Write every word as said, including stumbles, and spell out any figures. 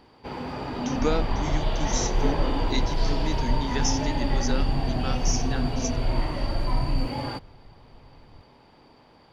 Touba Büyüküstü est diplômé de l'université des beaux-arts Mimar Sinan İstanbul.